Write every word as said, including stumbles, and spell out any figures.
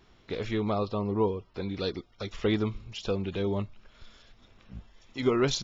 get a few miles down the road, then you like like free them, just tell them to do one. You got arrested